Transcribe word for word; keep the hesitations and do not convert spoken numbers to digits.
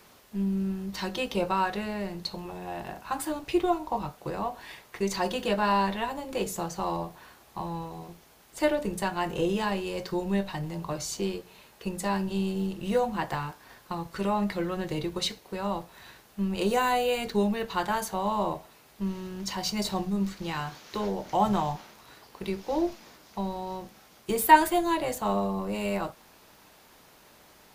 음, 자기 개발은 정말 항상 필요한 것 같고요. 그 자기 개발을 하는 데 있어서 어, 새로 등장한 에이아이의 도움을 받는 것이 굉장히 유용하다. 어, 그런 결론을 내리고 싶고요. 음, 에이아이의 도움을 받아서 음, 자신의 전문 분야, 또 언어, 그리고 어, 일상생활에서의